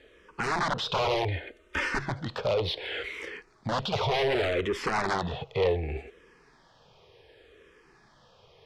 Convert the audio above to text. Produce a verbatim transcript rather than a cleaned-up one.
I ended up starting because Mickey Hall and I decided in